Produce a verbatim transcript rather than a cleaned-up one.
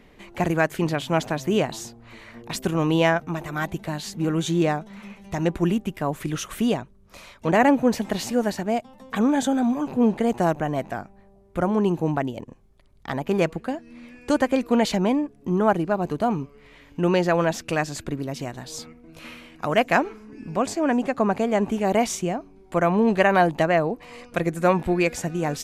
que ha arribat fins als nostres dies. Astronomia, matemàtiques, biologia, també política o filosofia. Una gran concentració de saber en una zona molt concreta del planeta, però amb un inconvenient. En aquella època, tot aquell coneixement no arribava a tothom, només a unes classes privilegiades. Eureka vol ser una mica com aquella antiga Grècia, però amb un gran altaveu, perquè tothom pugui accedir als